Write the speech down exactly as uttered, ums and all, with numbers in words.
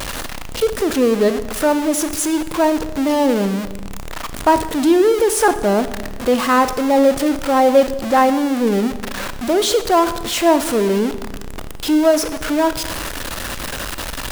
He concluded from his subsequent marrying. But during the supper they had in a little private dining room, though she talked cheerfully, he was preoccupied.